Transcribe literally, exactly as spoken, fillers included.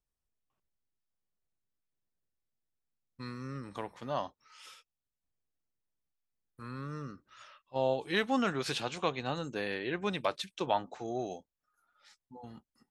음, 그렇구나. 음, 어, 일본을 요새 자주 가긴 하는데, 일본이 맛집도 많고, 음,